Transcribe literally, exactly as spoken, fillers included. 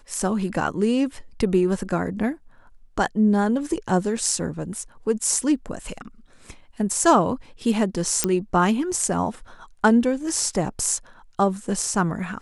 So he got leave to be with the gardener, but none of the other servants would sleep with him, and so he had to sleep by himself under the steps of the summer house.